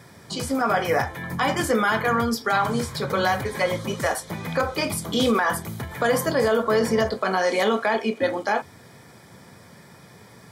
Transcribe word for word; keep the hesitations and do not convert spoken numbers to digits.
Muchísima variedad. Hay desde macarons, brownies, chocolates, galletitas, cupcakes y más. Para este regalo puedes ir a tu panadería local y preguntar